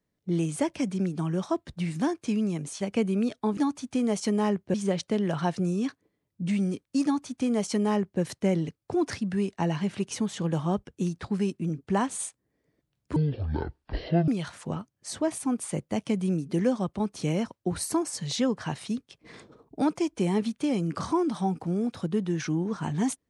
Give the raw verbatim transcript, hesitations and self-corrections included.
Les académies dans l'Europe du vingt et unième siècle. Académies en identité nationale envisagent-elles leur avenir? D'une identité nationale peuvent-elles contribuer à la réflexion sur l'Europe et y trouver une place? Pour la première fois, soixante-sept académies de l'Europe entière, au sens géographique, ont été invitées à une grande rencontre de deux jours à l'Institut